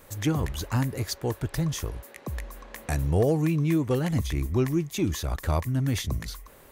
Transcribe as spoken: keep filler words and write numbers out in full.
jobs and export potential. And more renewable energy will reduce our carbon emissions.